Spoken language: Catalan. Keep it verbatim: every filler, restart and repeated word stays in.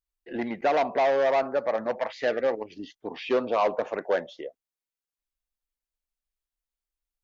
limitar l'amplada de banda per a no percebre les distorsions a alta freqüència.